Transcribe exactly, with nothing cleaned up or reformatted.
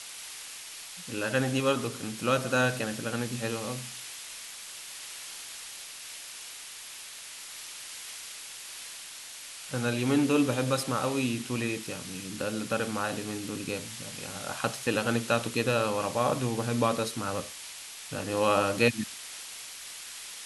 الاغاني دي برضو كانت في الوقت ده، كانت الاغاني دي حلوه أوي. انا اليومين دول بحب اسمع قوي توليت، يعني ده اللي ضارب معايا اليومين دول جامد، يعني حاطط الاغاني بتاعته كده ورا بعض وبحب اقعد اسمع بقى. يعني هو جامد.